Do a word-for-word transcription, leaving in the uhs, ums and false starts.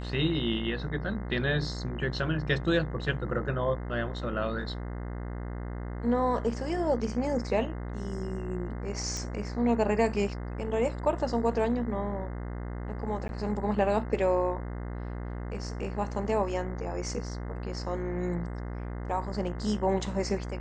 Sí, ¿y eso qué tal? ¿Tienes muchos exámenes? ¿Qué estudias, por cierto? Creo que no, no habíamos hablado de eso. No, estudio diseño industrial y es, es una carrera que es- en realidad es corta, son cuatro años, no, no es como otras que son un poco más largas, pero es, es bastante agobiante a veces, porque son trabajos en equipo, muchas veces, viste,